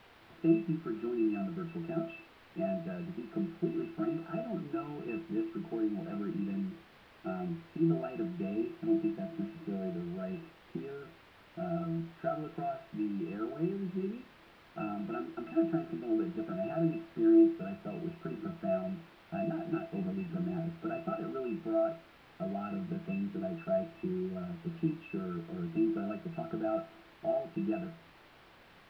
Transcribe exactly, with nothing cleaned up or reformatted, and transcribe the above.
Thank you for joining me on the virtual couch. And uh, to be completely frank, I don't know if this recording will ever even um, see the light of day. I don't think that's necessarily the right here. Um, travel across the airwaves, maybe. Um, but I'm, I'm kind of trying something a little bit different. I had an experience that I felt was pretty profound, uh, not not overly dramatic, but I thought it really brought a lot of the things that I try to uh, to teach or, or things that I like to talk about all together.